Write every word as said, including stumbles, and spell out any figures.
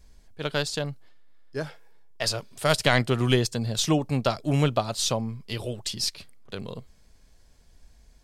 Peter Christian. Ja. Altså, første gang, da du læste den her, slog den der umiddelbart som erotisk på den måde?